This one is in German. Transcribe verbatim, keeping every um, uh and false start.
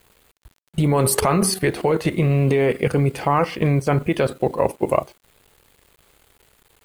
Die Monstranz wird heute in der Eremitage in Sankt Petersburg aufbewahrt.